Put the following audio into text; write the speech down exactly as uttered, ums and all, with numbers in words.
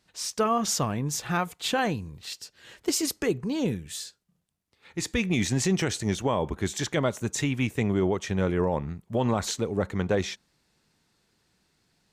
Star signs have changed. This is big news. It's big news, and it's interesting as well, because just going back to the T V thing we were watching earlier on, one last little recommendation.